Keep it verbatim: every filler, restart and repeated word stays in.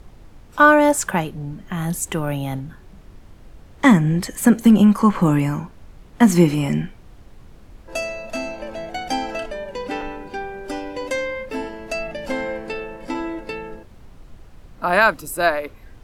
R S Creighton as Dorian. And something incorporeal as Vivian. I have to say,